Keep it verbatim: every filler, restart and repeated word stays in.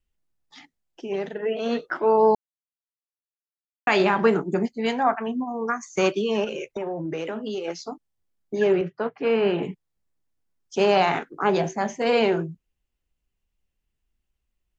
Qué rico. Allá, bueno, yo me estoy viendo ahora mismo una serie de bomberos y eso, y he visto que, que allá se hace